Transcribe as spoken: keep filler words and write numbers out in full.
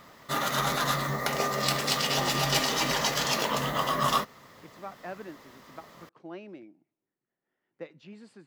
It's about evidences. It's about proclaiming that Jesus is